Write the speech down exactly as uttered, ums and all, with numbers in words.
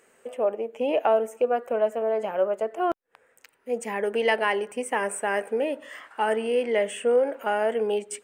छोड़ दी थी और उसके बाद थोड़ा सा मेरा झाड़ू बचा था, मैं झाड़ू भी लगा ली थी साथ साथ में। और ये लहसुन और मिर्च